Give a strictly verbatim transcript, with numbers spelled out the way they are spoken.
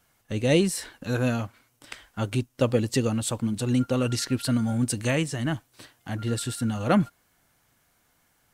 है गाइज गीत तपाईहरुले चेक गर्न सक्नुहुन्छ लिंक तल डिस्क्रिप्सनमा हुन्छ गाइज हैन ढिला सुस्ती नगरौं